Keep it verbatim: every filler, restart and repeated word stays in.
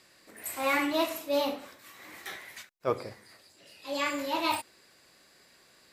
I am near Spain. Okay. I am near